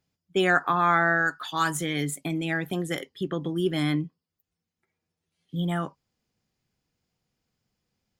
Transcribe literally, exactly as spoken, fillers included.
there are causes and there are things that people believe in, you know